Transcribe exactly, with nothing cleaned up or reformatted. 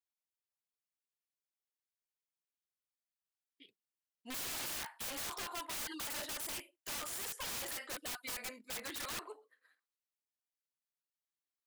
Não, eu não tô acompanhando, mas eu já sei todos os spoilers, é que eu já vi a gameplay do jogo.